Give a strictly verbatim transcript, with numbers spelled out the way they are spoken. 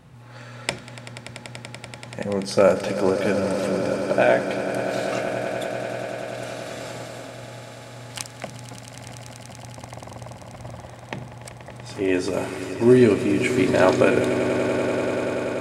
And let's uh, take a look at it from the back. He is a real huge feet now, but